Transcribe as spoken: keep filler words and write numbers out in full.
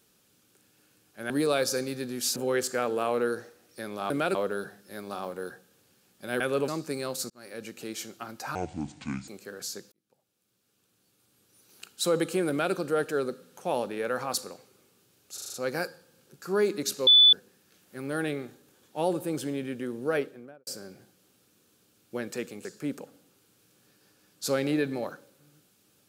And I realized I needed to do something. The voice got louder and louder, louder and louder. And I had a little something else with my education on top of taking care of sick people. So I became the medical director of the quality at our hospital. So I got great exposure in learning all the things we need to do right in medicine when taking sick people. So I needed more.